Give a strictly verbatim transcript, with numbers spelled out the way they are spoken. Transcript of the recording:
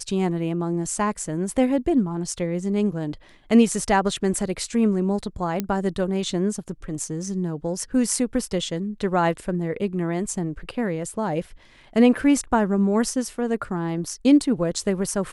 Christianity among the Saxons, there had been monasteries in England, and these establishments had extremely multiplied by the donations of the princes and nobles, whose superstition, derived from their ignorance and precarious life, and increased by remorses for the crimes into which they were so